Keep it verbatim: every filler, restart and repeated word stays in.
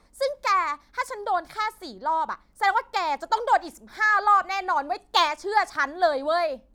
ซึ่งแกถ้าฉันโดนแค่สี่รอบอะแสดงว่าแกจะต้องโดนอีกสิบห้ารอบแน่นอนเว้ยแกเชื่อฉันเลยเว้ย